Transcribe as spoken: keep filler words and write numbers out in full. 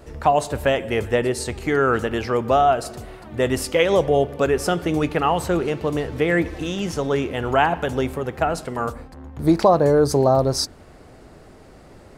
cost-effective, that is secure, that is robust, that is scalable, but it's something we can also implement very easily and rapidly for the customer. vCloud Air has allowed us